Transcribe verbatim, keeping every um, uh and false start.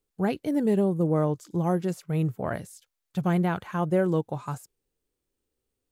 right in the middle of the world's largest rainforest, to find out how their local hospital